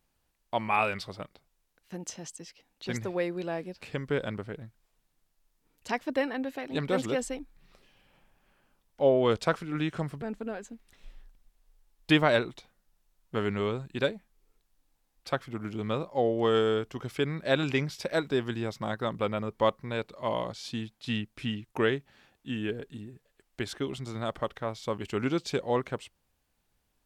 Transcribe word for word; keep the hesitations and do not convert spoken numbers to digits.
Og meget interessant. Fantastisk. Just the way we like it. Kæmpe anbefaling. Tak for den anbefaling. Jamen, det den skal jeg se. Og uh, tak fordi du lige kom forbi. Det var en fornøjelse. Det var alt, hvad vi nåede i dag. Tak fordi du lyttede med. Og uh, du kan finde alle links til alt det, vi lige har snakket om, blandt andet botnet og C G P Grey i, uh, i beskrivelsen til den her podcast. Så hvis du har lyttet til All Caps